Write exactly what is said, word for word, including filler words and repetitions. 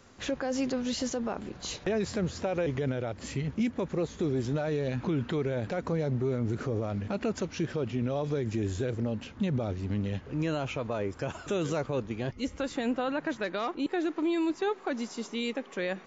Przy okazji dobrze się zabawić. Ja jestem starej generacji i po prostu wyznaję kulturę taką, jak byłem wychowany. A to, co przychodzi nowe, gdzieś z zewnątrz, nie bawi mnie. Nie nasza bajka, to zachodnia. Jest to święto dla każdego i każdy powinien móc je obchodzić, jeśli tak czuje.